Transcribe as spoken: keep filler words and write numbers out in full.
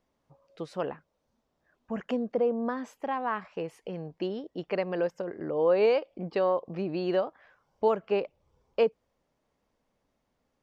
tú sola. Porque entre más trabajes en ti, y créemelo, esto lo he yo vivido, porque he